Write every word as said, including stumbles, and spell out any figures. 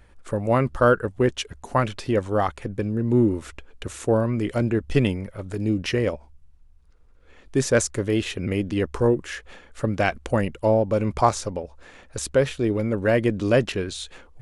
from one part of which a quantity of rock had been removed to form the underpinning of the new jail. This excavation made the approach from that point all but impossible, especially when the ragged ledges